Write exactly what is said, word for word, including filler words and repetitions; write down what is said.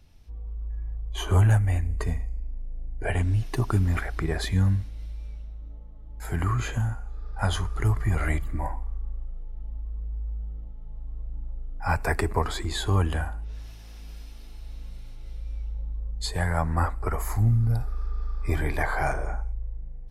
Solamente permito que mi respiración fluya a su propio ritmo, hasta que por sí sola se haga más profunda y relajada.